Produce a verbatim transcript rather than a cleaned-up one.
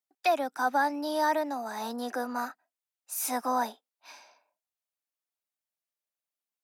ってるカバンにあるのはエニグマ。すごい。